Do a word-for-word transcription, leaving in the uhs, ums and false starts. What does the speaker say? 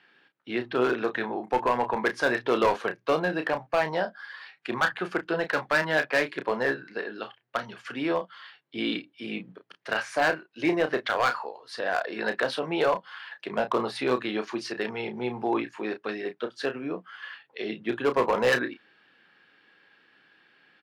Y esto es lo que un poco vamos a conversar, esto los ofertones de campaña, que más que ofertones de campaña, acá hay que poner los paños fríos y, y trazar líneas de trabajo. O sea, y en el caso mío, que me han conocido que yo fui Ceremi Minbu y fui después director Serviu, eh, yo quiero proponer